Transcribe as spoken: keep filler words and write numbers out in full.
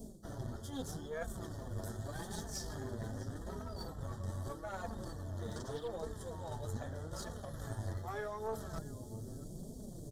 具体日期，那得得跟我做过我才能知道。哎呦！